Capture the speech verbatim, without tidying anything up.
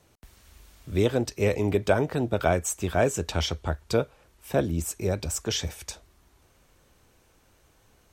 Während er in Gedanken bereits die Reisetasche packte, verließ er das Geschäft.